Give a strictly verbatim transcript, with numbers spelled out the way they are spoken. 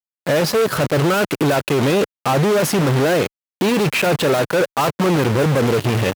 ऐसे खतरनाक इलाके में आदिवासी महिलाएं ई रिक्शा चलाकर आत्मनिर्भर बन रही हैं।